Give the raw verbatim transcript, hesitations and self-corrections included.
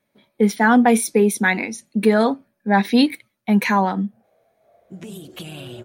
is found by space miners Gil, Rafik, and Callum. B-Game.